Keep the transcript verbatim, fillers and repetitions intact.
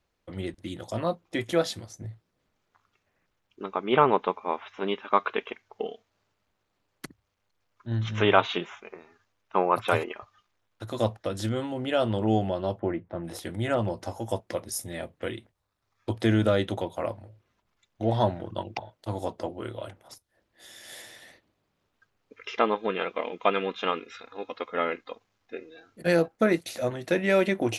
見れていいのかなっていう気はしますね。なんかミラノとかは普通に高くて結構きついらしいですね。友達はエリア。高かった。自分もミラノ、ローマ、ナポリ行ったんですよ。ミラノ高かったですね、やっぱり。ホテル代とかからも。ご飯もなんか高かった覚えがあります。北の方にあるからお金持ちなんですよね。他と比べると。全然。いや、やっぱりあのイタリアは結構